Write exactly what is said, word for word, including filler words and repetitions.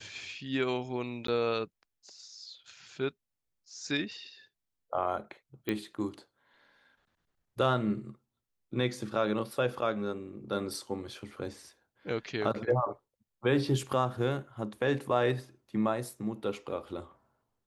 vierhundertvierzig. Stark, richtig gut. Dann, nächste Frage, noch zwei Fragen, dann, dann ist es rum, ich verspreche es. Okay, Hat, okay. wer- welche Sprache hat weltweit die meisten Muttersprachler?